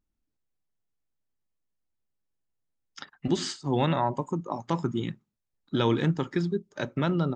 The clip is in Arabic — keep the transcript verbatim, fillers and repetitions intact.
بص، هو انا اعتقد اعتقد يعني لو الانتر كسبت اتمنى ان